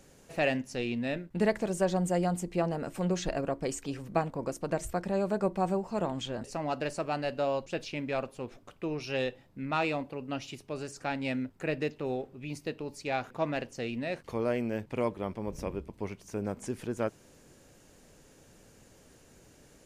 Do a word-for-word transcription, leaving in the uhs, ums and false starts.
referencyjnym. Dyrektor zarządzający pionem Funduszy Europejskich w Banku Gospodarstwa Krajowego Paweł Chorąży. Są adresowane do przedsiębiorców, którzy mają trudności z pozyskaniem kredytu w instytucjach komercyjnych. Kolejny program pomocowy po pożyczce na cyfryzację.